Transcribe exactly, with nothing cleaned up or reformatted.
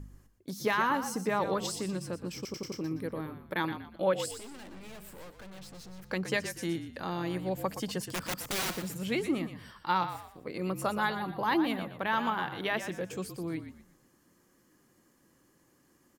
Я себя очень сильно соотношу с шутным героем. Прям очень сильно. Конечно же, в контексте а, его фактических обстоятельств в жизни, а в эмоциональном плане прямо я себя чувствую